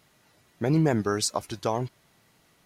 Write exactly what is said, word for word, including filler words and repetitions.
Many members of the Don